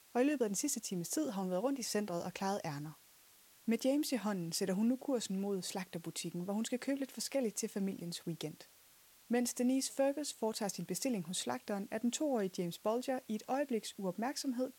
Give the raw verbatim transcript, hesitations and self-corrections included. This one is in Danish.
og i løbet af den sidste times tid har hun været rundt i centret og klaret ærner. Med James i hånden sætter hun nu kursen mod slagterbutikken, hvor hun skal købe lidt forskelligt til familiens weekend. Mens Denise Fergus foretager sin bestilling hos slagteren, er den toårige James Bulger i et øjebliks uopmærksomhed